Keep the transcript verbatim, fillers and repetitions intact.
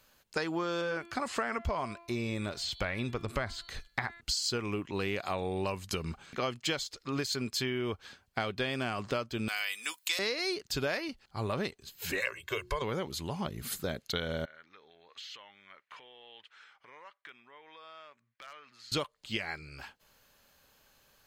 They were kind of frowned upon in Spain, but the Basque absolutely loved them. I've just listened to Audena Aldatu Nuke today. I love it. It's very good. By the way, that was live. That uh, little song called Rock and Roller Balzokian.